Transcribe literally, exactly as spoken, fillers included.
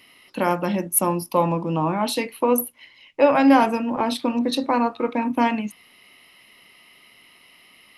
traz da redução do estômago, não. Eu achei que fosse. Eu, aliás, eu não- acho que eu nunca tinha parado para pensar nisso.